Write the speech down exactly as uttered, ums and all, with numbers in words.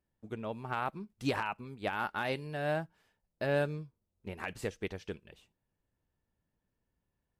genommen haben, die haben ja ein, äh, ähm, nee, ein halbes Jahr später stimmt nicht.